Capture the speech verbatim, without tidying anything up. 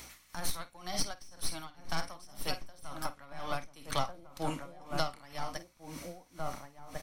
Es reconeix l'excepcionalitat dels efectes del que preveu l'article u del Reial Decret